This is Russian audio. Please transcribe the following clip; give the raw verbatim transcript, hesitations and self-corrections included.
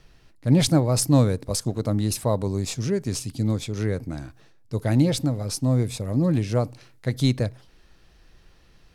Конечно, в основе, поскольку там есть фабула и сюжет, если кино сюжетное, то, конечно, в основе все равно лежат какие-то